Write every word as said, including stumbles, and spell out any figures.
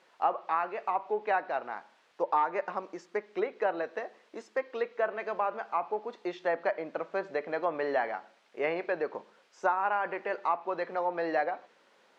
अब आगे आपको क्या करना है, तो आगे हम इस पे क्लिक कर लेते हैं। इस पे क्लिक करने के बाद में आपको कुछ इस टाइप का इंटरफेस देखने को मिल जाएगा। यहीं पे देखो सारा डिटेल आपको देखने को मिल जाएगा।